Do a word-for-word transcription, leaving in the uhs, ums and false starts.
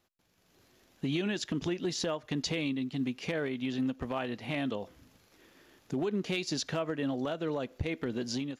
The unit is completely self-contained and can be carried using the provided handle. The wooden case is covered in a leather-like paper that Zenith